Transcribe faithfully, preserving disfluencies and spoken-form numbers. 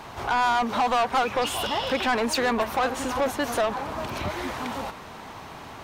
Um, although I'll probably post a picture on Instagram before this is posted, so